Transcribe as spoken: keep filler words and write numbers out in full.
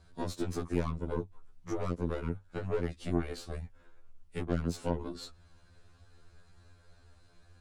Austin took the envelope, drew out the letter, and read it curiously. It ran as follows.